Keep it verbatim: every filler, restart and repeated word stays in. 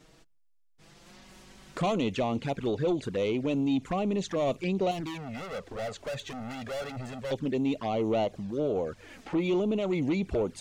Carnage on Capitol Hill today when the Prime Minister of England in Europe was questioned regarding his involvement in the Iraq War. Preliminary reports